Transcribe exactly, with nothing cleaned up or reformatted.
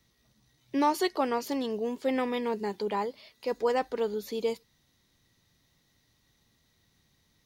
No se conoce ningún fenómeno natural que pueda producir esto.